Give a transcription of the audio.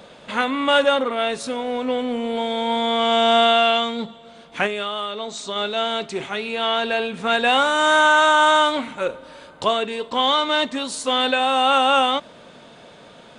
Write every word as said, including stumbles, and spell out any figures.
محمد رسول الله. حي على الصلاة حي على الفلاح قد قامت الصلاة.